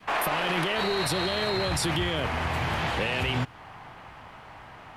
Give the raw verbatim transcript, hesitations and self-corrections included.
Finding Edwards-Helaire once again. And he